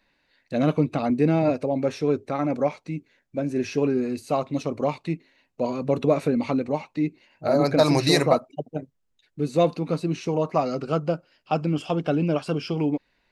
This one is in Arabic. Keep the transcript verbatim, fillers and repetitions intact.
يعني انا كنت عندنا طبعا بقى الشغل بتاعنا براحتي، بنزل الشغل الساعه اتناشر براحتي، ب- برضو بقفل المحل براحتي. آه، ايوه، انت ممكن اسيب الشغل المدير واطلع بقى. اتغدى. بالظبط، ممكن اسيب الشغل واطلع اتغدى، حد من اصحابي يكلمني على حساب الشغل